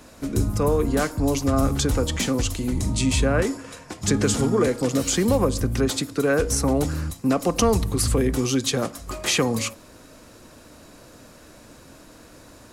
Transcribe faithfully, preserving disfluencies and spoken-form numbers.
To, jak można czytać książki dzisiaj, czy też w ogóle jak można przyjmować te treści, które są na początku swojego życia książki.